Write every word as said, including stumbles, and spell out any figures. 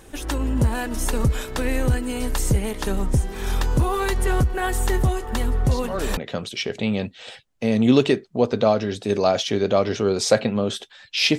Между нами все было не всерьез. Уйдет нас сегодня боль. When it comes to shifting, and and you look at what the Dodgers did last year, the Dodgers were the second most shifty